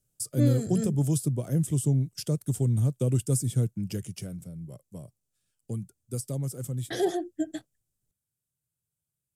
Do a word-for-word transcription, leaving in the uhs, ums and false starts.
eine mhm. unterbewusste Beeinflussung stattgefunden hat, dadurch, dass ich halt ein Jackie Chan-Fan war. Und das damals einfach nicht